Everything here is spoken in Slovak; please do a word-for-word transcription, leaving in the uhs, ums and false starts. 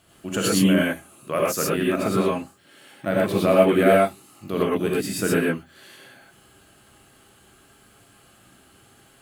účastníme dvadsaťjeden sezón. Najprv za Davida do roku dvetisícsedem.